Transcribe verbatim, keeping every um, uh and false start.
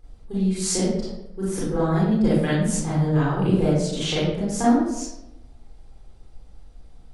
Will you sit with sublime indifference and allow events to shape themselves?